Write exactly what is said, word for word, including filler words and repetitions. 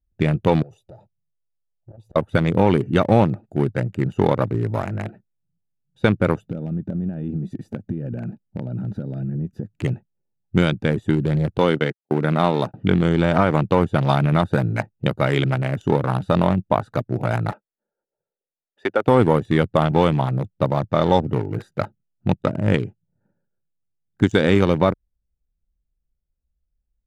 tien Tomusta. Vastaukseni oli ja on kuitenkin suoraviivainen. Sen perusteella, mitä minä ihmisistä tiedän, olenhan sellainen itsekin. Myönteisyyden ja toiveikkuuden alla lymyilee aivan toisenlainen asenne, joka ilmenee suoraan sanoen paskapuheena. Sitä toivoisi jotain voimaannuttavaa tai lohdullista, mutta ei. Kyse ei ole var...